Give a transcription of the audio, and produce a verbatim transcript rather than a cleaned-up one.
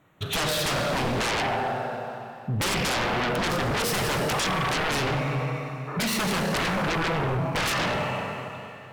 just something that they don't report. This is a time, this is a time